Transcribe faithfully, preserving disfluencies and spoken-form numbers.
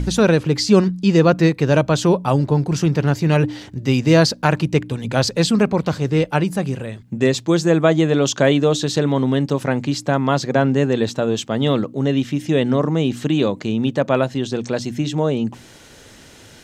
proceso de reflexión y debate que dará paso a un concurso internacional de ideas arquitectónicas. Es un reportaje de Aritz Aguirre. Después del Valle de los Caídos es el monumento franquista más grande del Estado español, un edificio enorme y frío que imita palacios del clasicismo e incluso